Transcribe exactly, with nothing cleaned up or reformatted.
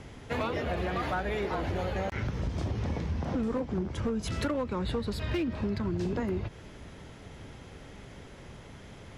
여러분, 저희 집 들어가기 아쉬워서 스페인 광장 왔는데